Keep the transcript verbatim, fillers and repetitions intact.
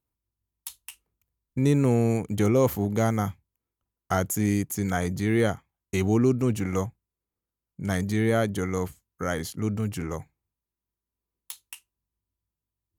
Nínú jọ̀lọ́ọ̀fù Ghana àti ti Nàìjíríà, èwo ló dùn jùlọ? Nigeria jollof rice ló dùn jùlọ.